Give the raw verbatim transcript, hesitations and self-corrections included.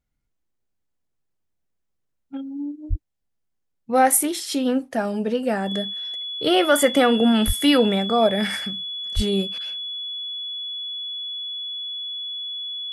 Hum. Vou assistir então, obrigada. E você tem algum filme agora? De